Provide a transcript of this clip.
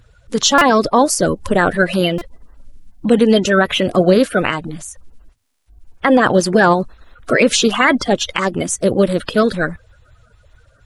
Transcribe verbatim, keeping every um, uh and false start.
The child also put out her hand, but in the direction away from Agnes. And that was well, for if she had touched Agnes, it would have killed her.